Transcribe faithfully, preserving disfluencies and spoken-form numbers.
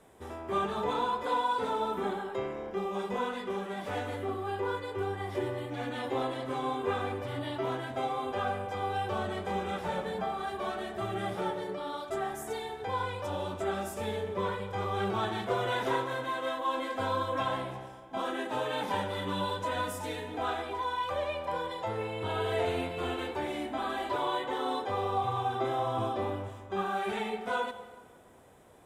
Gonna walk all over. Oh, I wanna go to heaven. Oh, I wanna go to heaven. And I wanna go right. And I wanna go right. Oh, I wanna go to heaven. Oh, I wanna go to heaven. All dressed in white. All dressed in white. Oh, I wanna go to heaven. And I wanna go right. Wanna go to heaven. All dressed in white. I ain't gonna grieve. I ain't gonna grieve my Lord no more. No, I ain't gonna.